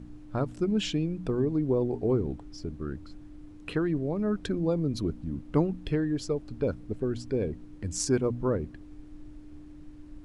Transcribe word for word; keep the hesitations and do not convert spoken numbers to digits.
"Have the machine thoroughly well oiled," said Briggs. "Carry one or two lemons with you. Don't tear yourself to death the first day. And sit upright."